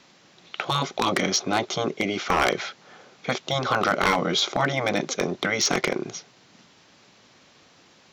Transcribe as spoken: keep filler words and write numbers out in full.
twelfth of August nineteen eighty-five, fifteen hundred hours, forty minutes and three seconds.